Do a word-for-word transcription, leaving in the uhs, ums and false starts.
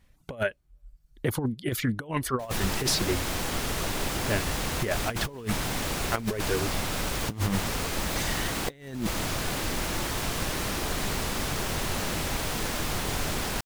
But if we're if you're going for authenticity, then yeah, I totally, I'm right there with you. Mm-hmm. And